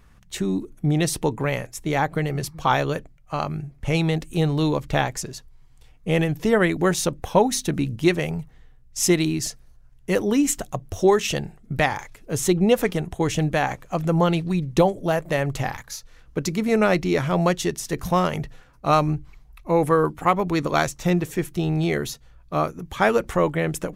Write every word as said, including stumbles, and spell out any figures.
two municipal grants. The acronym is PILOT, um, Payment in Lieu of Taxes. And in theory, we're supposed to be giving cities at least a portion back, a significant portion back of the money we don't let them tax. But to give you an idea how much it's declined, um, over probably the last ten to fifteen years, uh, the pilot programs that